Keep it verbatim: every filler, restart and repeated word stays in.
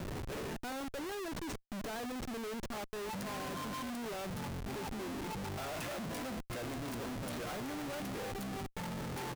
Um, but yeah, let's just dive into the main topic. Uh, did you love this movie? Uh, I really liked it.